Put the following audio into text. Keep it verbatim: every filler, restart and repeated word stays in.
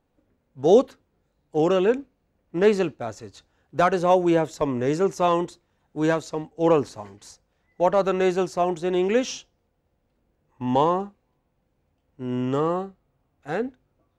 both oral and nasal passage. That is how we have some nasal sounds, we have some oral sounds. What are the nasal sounds in English? Ma, na and